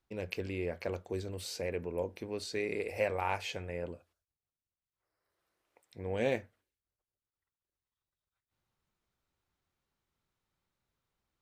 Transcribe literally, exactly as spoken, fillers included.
e naquele, aquela coisa no cérebro, logo que você relaxa nela, não é?